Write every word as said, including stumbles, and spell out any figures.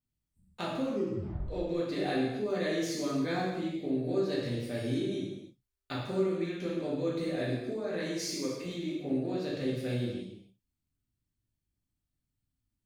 Apollo Obote alikuwa rais wa ngapi kuongoza taifa hili? Apollo Milton Obote alikuwa rais wa pili kuongoza taifa hili.